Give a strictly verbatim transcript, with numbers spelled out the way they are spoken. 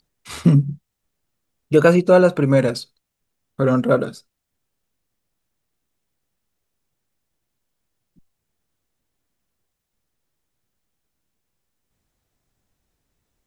Yo casi todas las primeras fueron raras.